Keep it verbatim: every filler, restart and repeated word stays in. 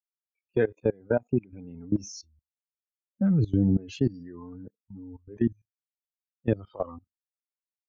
Kker terbaɛt i lebni n wid sin, amzun mačči d yiwen n ubrid i ḍefren.